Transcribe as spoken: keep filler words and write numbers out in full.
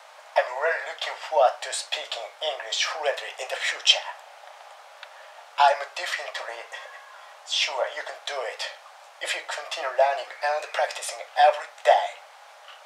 I'm really looking forward to speaking English fluently in the future. I'm definitely sure you can do it if you continue learning and practicing every day.